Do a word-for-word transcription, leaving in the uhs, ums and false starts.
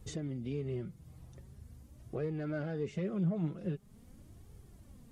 ليس من دينهم، وإنما هذا شيء هم